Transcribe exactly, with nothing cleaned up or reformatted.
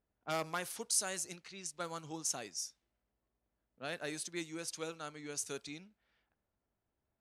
uh, my foot size increased by one whole size. Right? I used to be a U S twelve, now I'm a U S thirteen.